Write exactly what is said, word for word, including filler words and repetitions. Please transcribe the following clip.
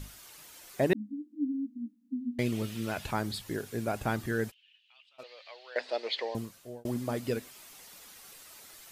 And it was in that time spirit in that time period. Outside of a, a rare thunderstorm, or we might get a